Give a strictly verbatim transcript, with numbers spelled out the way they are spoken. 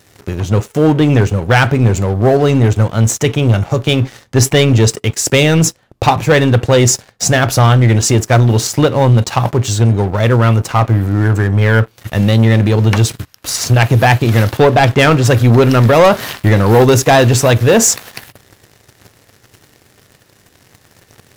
There's no folding, there's no wrapping, there's no rolling, there's no unsticking, unhooking. This thing just expands, pops right into place, snaps on. You're going to see it's got a little slit on the top, which is going to go right around the top of your rear view mirror, and then you're going to be able to just snack it back. You're going to pull it back down just like you would an umbrella. You're going to roll this guy just like this.